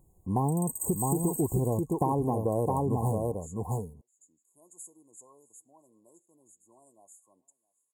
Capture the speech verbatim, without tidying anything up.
माया छिटछिटो उठेर तालमा गएर नुहाएर नुहाइन्. Kansas City, Missouri. This morning, Nathan is joining us from